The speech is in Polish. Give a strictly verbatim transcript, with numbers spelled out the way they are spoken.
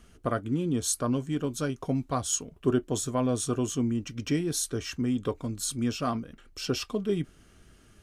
Pragnienie stanowi rodzaj kompasu, który pozwala zrozumieć, gdzie jesteśmy i dokąd zmierzamy. Przeszkody i